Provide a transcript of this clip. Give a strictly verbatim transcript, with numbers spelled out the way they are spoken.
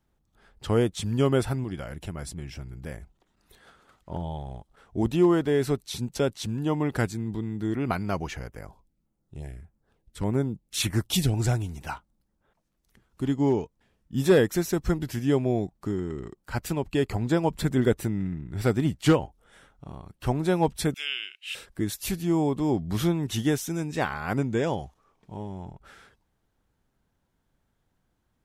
저의 집념의 산물이다 이렇게 말씀해 주셨는데 어, 오디오에 대해서 진짜 집념을 가진 분들을 만나보셔야 돼요. 예, 저는 지극히 정상입니다. 그리고 이제 엑스에스에프엠도 드디어 뭐 그 같은 업계의 경쟁업체들 같은 회사들이 있죠. 어, 경쟁업체들 그 스튜디오도 무슨 기계 쓰는지 아는데요. 어,